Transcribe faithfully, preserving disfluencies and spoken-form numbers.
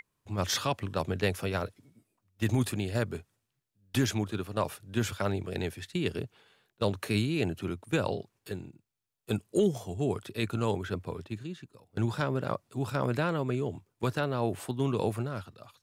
maatschappelijk dat men denkt van ja, dit moeten we niet hebben. Dus moeten we er vanaf. Dus we gaan er niet meer in investeren. Dan creëer je natuurlijk wel een, een ongehoord economisch en politiek risico. En hoe gaan we daar, hoe gaan we daar nou mee om? Wordt daar nou voldoende over nagedacht?